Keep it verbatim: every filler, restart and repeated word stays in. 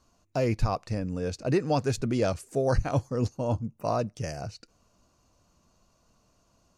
a top ten list. I didn't want this to be a four hour long podcast.